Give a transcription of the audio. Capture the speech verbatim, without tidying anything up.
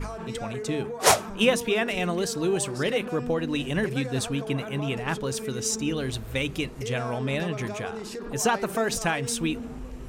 twenty-two. E S P N analyst Louis Riddick reportedly interviewed this week in Indianapolis for the Steelers' vacant general manager job. It's not the first time Sweet